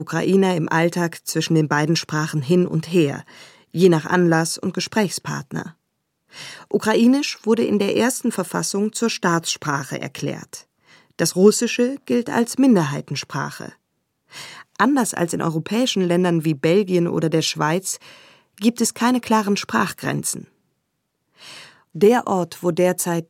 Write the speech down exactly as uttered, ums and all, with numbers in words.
Ukrainer im Alltag zwischen den beiden Sprachen hin und her, je nach Anlass und Gesprächspartner. Ukrainisch wurde in der ersten Verfassung zur Staatssprache erklärt. Das Russische gilt als Minderheitensprache. Anders als in europäischen Ländern wie Belgien oder der Schweiz gibt es keine klaren Sprachgrenzen. Der Ort, wo derzeit